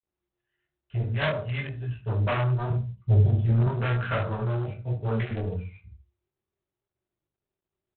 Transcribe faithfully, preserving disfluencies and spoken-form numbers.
και μια γύρισε στον πάγκο όπου κοιμούνταν ξαφνός ο Πολύγος.